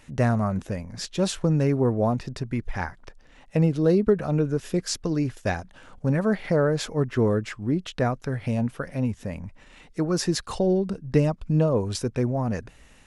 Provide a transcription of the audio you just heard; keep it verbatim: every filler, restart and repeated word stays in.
down on things just when they were wanted to be packed, and he labored under the fixed belief that, whenever Harris or George reached out their hand for anything, it was his cold, damp nose that they wanted.